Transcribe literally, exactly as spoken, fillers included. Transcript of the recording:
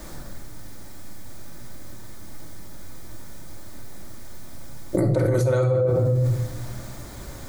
Perché mi sarebbe...